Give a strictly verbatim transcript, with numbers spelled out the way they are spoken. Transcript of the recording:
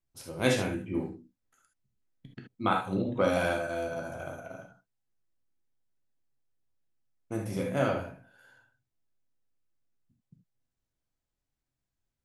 Secondo me ce n'è di più, ma comunque... eh, ventisei, eh, vabbè.